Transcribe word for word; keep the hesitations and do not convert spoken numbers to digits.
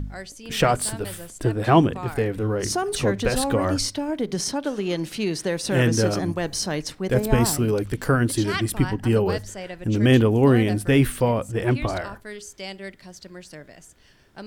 shots to the to the helmet if they have the right. Some churches already started to subtly infuse their services and, um, and websites with that's A I. That's basically like the currency the that these people deal with. And the Mandalorians, they fought the Empire. Offers standard customer service.